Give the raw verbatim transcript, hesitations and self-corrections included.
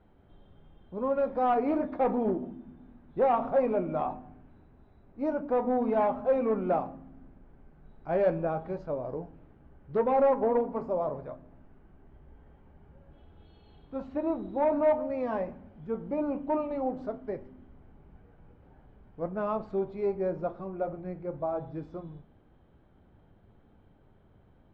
उन्होंने कहा इरकबू या खैलल्लाह, इरकबू या खैलुल्लाह, अय अल्लाह के सवारों दोबारा घोड़ों पर सवार हो जाओ। तो सिर्फ वो लोग नहीं आए जो बिल्कुल नहीं उठ सकते थे, वरना आप सोचिए कि जख्म लगने के बाद जिस्म